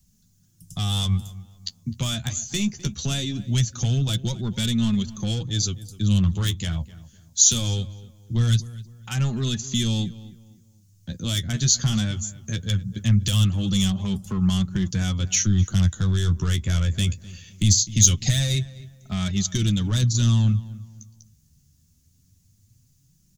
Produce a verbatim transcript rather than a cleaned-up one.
Um, but I think the play with Cole, like what we're betting on with Cole, is a is on a breakout. So whereas I don't really feel like I just kind of am done holding out hope for Moncrief to have a true kind of career breakout. I think he's he's okay. Uh, he's good in the red zone.